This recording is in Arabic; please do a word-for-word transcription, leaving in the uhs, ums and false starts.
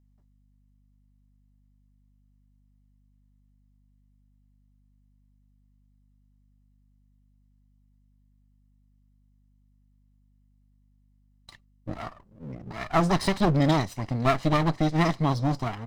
قصدك شكل ابن ناس، لكن لا، في لعبة كتير طلعت مظبوطة يعني.